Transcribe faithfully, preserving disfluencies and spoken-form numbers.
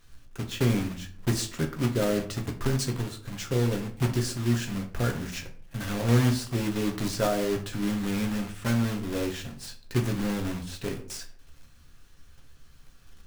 the change with strict regard to the principles controlling a dissolution of partnership, and how earnestly they desired to remain in friendly relations to the northern states.